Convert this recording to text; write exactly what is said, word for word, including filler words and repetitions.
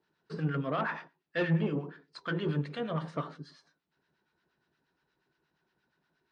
n lemraḥ, allen-iw ttqellibent kan ɣef texsest.